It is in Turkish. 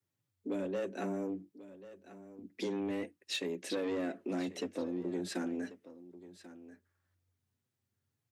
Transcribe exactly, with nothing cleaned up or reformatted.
Böyle um, böyle um, bilme şey trivia night yapalım bugün seninle. Yapalım bugün seninle.